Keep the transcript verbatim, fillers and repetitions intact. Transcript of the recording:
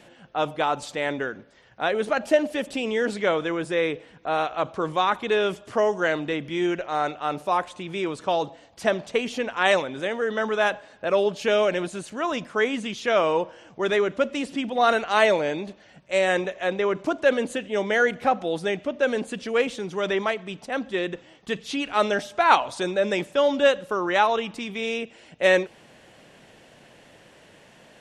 of God's standard. Uh, it was about ten, fifteen years ago, there was a uh, a provocative program debuted on, on Fox T V. It was called Temptation Island. Does anybody remember that, that old show? And it was this really crazy show where they would put these people on an island, and, and they would put them in, you know, married couples, and they'd put them in situations where they might be tempted to cheat on their spouse. And then they filmed it for reality T V, and